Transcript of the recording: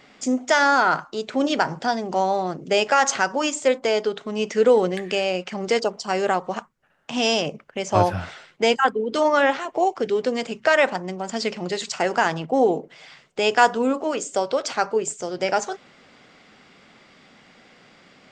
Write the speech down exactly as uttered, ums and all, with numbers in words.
진짜 이 돈이 많다는 건 내가 자고 있을 때에도 돈이 들어오는 게 경제적 자유라고 하- 해. 그래서 맞아. 내가 노동을 하고 그 노동의 대가를 받는 건 사실 경제적 자유가 아니고 내가 놀고 있어도 자고 있어도 내가